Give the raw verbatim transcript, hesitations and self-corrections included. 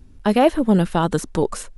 I gave her one of Father's books,